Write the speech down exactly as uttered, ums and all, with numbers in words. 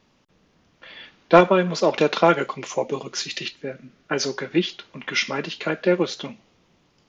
Dabei muss auch der Tragekomfort berücksichtigt werden, also Gewicht und Geschmeidigkeit der Rüstung.